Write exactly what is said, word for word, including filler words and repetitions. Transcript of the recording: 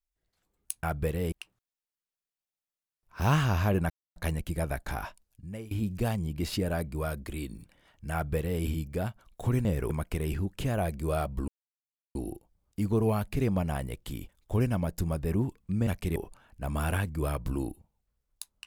Ambere, haha harĩ na kanyeki gathaka na ihinga nyingĩ cia rangi wa green, na mbere ihinga kũrĩ na kĩrĩma kĩraihu kĩa rangi wa blue. Igũrũ wa kĩrĩma na nyeki kũrĩ na matu matheru mena kĩrĩma na ma rangi wa blue.